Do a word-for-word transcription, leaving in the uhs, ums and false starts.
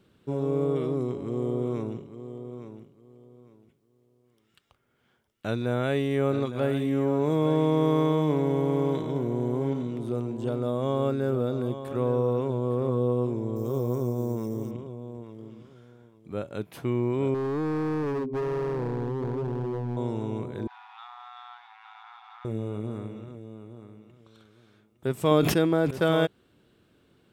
الحي القيوم ذو الجلال والإكرام وأتوب إليه بفاطمة